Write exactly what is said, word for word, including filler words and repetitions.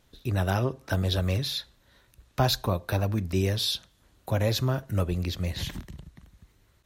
I Nadal, de mes a mes, Pasqua cada vuit dies, Quaresma no vinguis més.